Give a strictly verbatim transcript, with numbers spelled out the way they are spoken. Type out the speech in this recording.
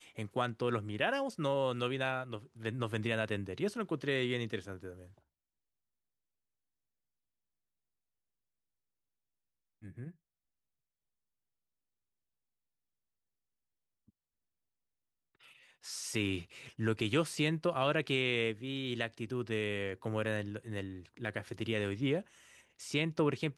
En cuanto los miráramos, no, no vina- nos, nos vendrían a atender. Y eso lo encontré bien interesante también. Ujú. Sí, lo que yo siento ahora que vi la actitud de cómo era en, el- en el- la cafetería de hoy día, siento, por ejemplo,